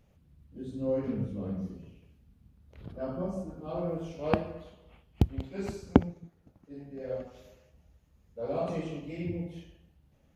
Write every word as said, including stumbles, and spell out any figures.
bis neunundzwanzig. Der Apostel Paulus schreibt den Christen in der galatischen Gegend